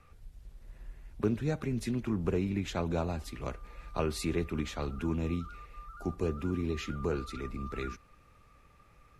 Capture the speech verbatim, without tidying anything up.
Bântuia prin ținutul Brăilii și al Galaților, al Siretului și al Dunării, cu pădurile și bălțile din prejur.